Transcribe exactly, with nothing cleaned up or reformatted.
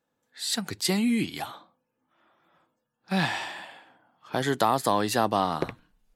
像个监狱一样。哎，还是打扫一下吧。